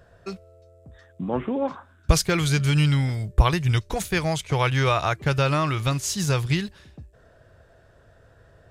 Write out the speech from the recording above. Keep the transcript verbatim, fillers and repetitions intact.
Bonjour. Pascal, vous êtes venu nous parler d'une conférence qui aura lieu à, à Cadalin le vingt-six avril.